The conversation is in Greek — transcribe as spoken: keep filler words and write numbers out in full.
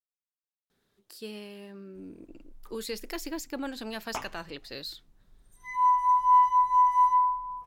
Και ουσιαστικά σιγά σιγά μένω σε μια φάση κατάθλιψης.